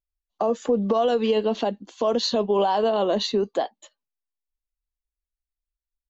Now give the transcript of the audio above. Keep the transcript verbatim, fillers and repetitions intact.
El futbol havia agafat força volada a la ciutat.